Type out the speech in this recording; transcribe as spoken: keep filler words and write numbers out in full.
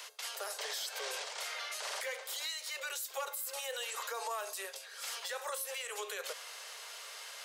Да ты что? Какие киберспортсмены их в команде? Я просто не верю вот это.